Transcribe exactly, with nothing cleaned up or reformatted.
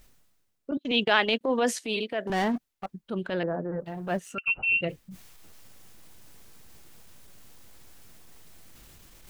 कुछ नहीं, गाने को बस फील करना है और ठुमका लगा देना है बस।